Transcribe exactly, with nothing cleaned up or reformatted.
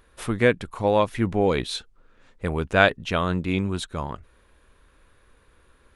forget to call off your boys." And with that, John Dean was gone.